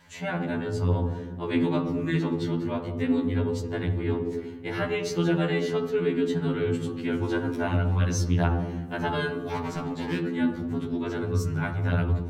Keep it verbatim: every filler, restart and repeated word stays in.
최악이라면서 외교가 국내 정치로 들어왔기 때문이라고 진단했고요. 한일 지도자 간의 셔틀 외교 채널을 조속히 열고자 한다라고 말했습니다. 다만 과거 사공지를 그냥 덮어두고 가자는 것은 아니다라고